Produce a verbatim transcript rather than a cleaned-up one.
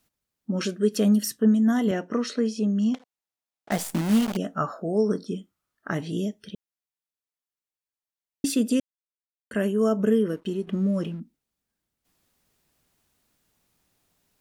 Может быть, они вспоминали о прошлой зиме, о снеге, о холоде, о ветре. Они сидели на краю обрыва перед морем.